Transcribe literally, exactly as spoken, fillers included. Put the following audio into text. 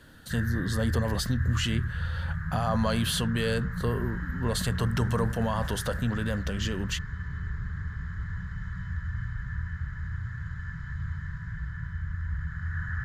Znají to na vlastní kůži a mají v sobě to, vlastně to dobro pomáhat ostatním lidem, takže určitě.